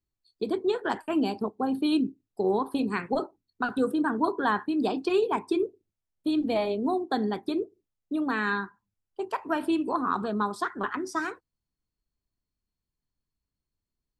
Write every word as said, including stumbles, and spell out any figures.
Chị thích nhất là cái nghệ thuật quay phim của phim Hàn Quốc. Mặc dù phim Hàn Quốc là phim giải trí là chính, phim về ngôn tình là chính, nhưng mà cái cách quay phim của họ về màu sắc và ánh sáng